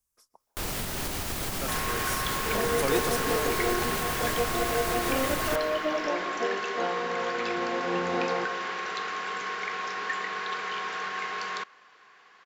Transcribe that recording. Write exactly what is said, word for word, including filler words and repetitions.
Solito se